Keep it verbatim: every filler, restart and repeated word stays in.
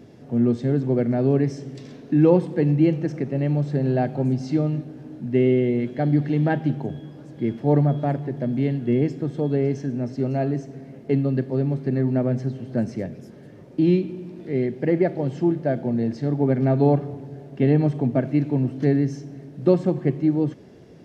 con los señores gobernadores los pendientes que tenemos en la Comisión de Cambio Climático, que forma parte también de estos O D S nacionales, en donde podemos tener un avance sustancial. Y eh, previa consulta con el señor gobernador, queremos compartir con ustedes dos objetivos